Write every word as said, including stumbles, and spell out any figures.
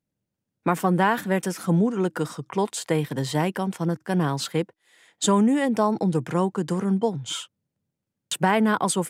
Maar vandaag werd het gemoedelijke geklots tegen de zijkant van het kanaalschip zo nu en dan onderbroken door een bons. Het is bijna alsof